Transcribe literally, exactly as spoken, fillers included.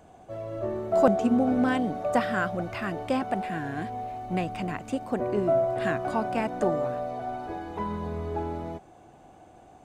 คนที่มุ่งมั่นจะหาหนทางแก้ปัญหาในขณะที่คนอื่นหาข้อแก้ตัว